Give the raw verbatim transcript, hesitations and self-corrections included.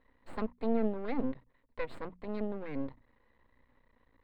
Something in the wind. There's something in the wind.